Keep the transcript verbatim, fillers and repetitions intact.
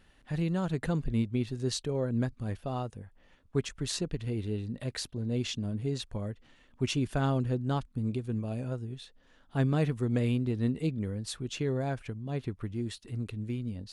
Had he not accompanied me to this door and met my father, which precipitated an explanation on his part, which he found had not been given by others, I might have remained in an ignorance which hereafter might have produced inconvenience.